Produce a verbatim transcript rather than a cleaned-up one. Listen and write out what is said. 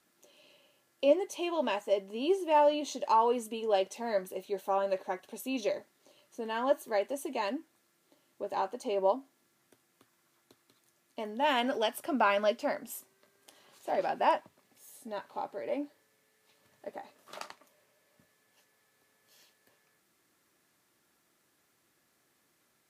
In the table method, these values should always be like terms if you're following the correct procedure. So now let's write this again without the table. And then let's combine like terms. Sorry about that. It's not cooperating. Okay.